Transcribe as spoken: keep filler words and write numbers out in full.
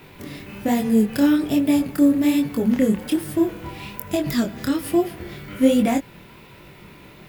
Và người con em đang cưu mang cũng được chúc phúc. Em thật có phúc vì đã